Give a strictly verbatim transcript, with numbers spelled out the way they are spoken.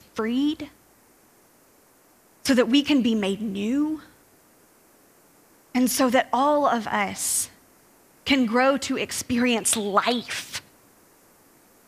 freed, so that we can be made new, and so that all of us can grow to experience life